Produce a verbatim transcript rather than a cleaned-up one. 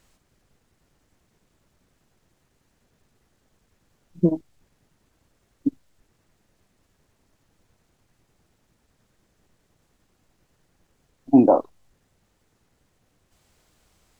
Ainda.